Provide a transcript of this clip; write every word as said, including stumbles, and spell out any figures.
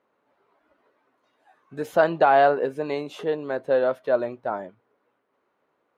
The sundial is an ancient method of telling time.